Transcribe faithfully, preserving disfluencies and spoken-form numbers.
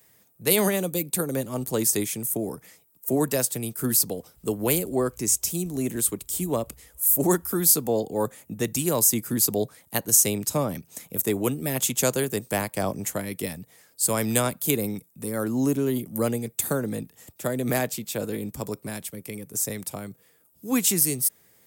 They ran a big tournament on PlayStation four for Destiny Crucible. The way it worked is team leaders would queue up for Crucible or the D L C Crucible at the same time. If they wouldn't match each other, they'd back out and try again. So I'm not kidding. They are literally running a tournament trying to match each other in public matchmaking at the same time, which is insane.